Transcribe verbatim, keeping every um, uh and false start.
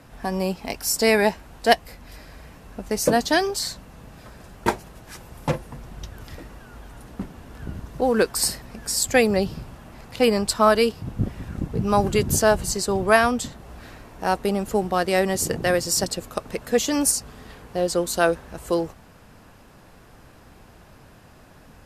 and the exterior deck of this Legend. All looks extremely clean and tidy, with moulded surfaces all round. I've been informed by the owners that there is a set of cockpit cushions. There is also a full